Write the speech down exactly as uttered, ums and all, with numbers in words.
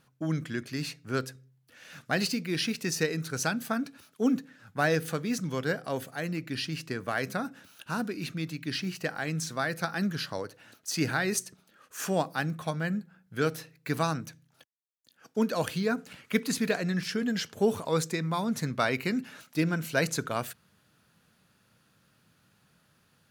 unglücklich wird. Weil ich die Geschichte sehr interessant fand und weil verwiesen wurde auf eine Geschichte weiter, habe ich mir die Geschichte eins weiter angeschaut. Sie heißt Vor Ankommen wird gewarnt. Und auch hier gibt es wieder einen schönen Spruch aus dem Mountainbiken, den man vielleicht sogar